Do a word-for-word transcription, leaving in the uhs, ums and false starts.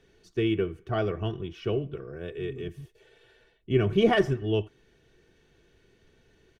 state of Tyler Huntley's shoulder. If, you know, he hasn't looked